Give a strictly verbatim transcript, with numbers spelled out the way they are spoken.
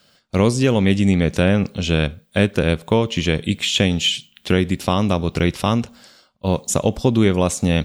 Rozdielom jediným je ten, že é té ef, čiže Exchange Traded Fund alebo Trade Fund, sa obchoduje vlastne